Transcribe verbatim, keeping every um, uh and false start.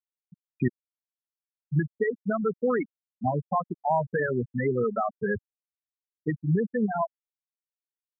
Mistake number three. I was talking off air with Naylor about this. It's missing out